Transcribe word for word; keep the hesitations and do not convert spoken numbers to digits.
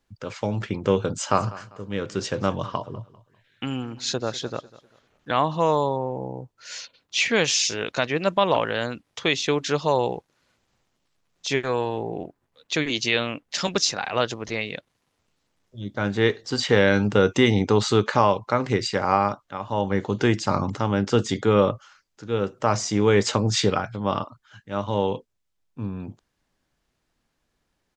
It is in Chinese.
的风评都很差，都没有之前那么好了。嗯，是的，是的。然后确实感觉那帮老人退休之后就就已经撑不起来了。这部电影，你感觉之前的电影都是靠钢铁侠，然后美国队长他们这几个这个大 C 位撑起来的嘛，然后嗯，